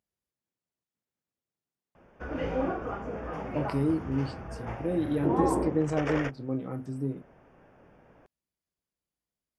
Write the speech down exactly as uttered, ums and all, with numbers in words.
Ok, uy, siempre. ¿Y antes qué pensabas del matrimonio? Antes de...